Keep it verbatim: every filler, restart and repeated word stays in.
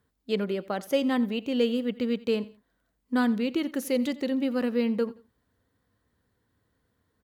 என்னுடைய பர்ஸை நான் வீட்டிலேயே விட்டுவிட்டேன். நான் வீட்டிற்கு சென்று திரும்பி வர வேண்டும்.